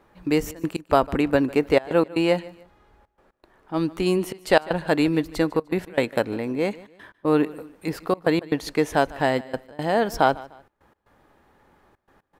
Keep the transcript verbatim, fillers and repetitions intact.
बेसन की पापड़ी बनके तैयार हो गई है। हम तीन से चार हरी मिर्चों को भी फ्राई कर लेंगे और इसको हरी मिर्च के साथ खाया जाता है और साथ